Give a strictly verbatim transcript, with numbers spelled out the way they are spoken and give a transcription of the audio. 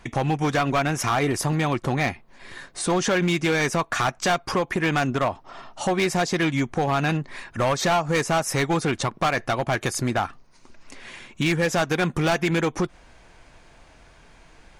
법무부 장관은 사일 성명을 통해 소셜미디어에서 가짜 프로필을 만들어 허위 사실을 유포하는 러시아 회사 세 곳을 적발했다고 밝혔습니다. 이 회사들은 블라디미르 푸틴